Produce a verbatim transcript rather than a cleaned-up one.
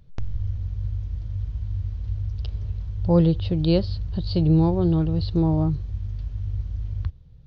поле чудес от седьмого ноль восьмого